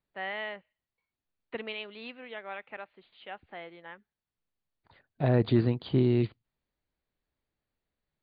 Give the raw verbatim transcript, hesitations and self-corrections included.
Até terminei o livro e agora quero assistir a série, né? É, dizem que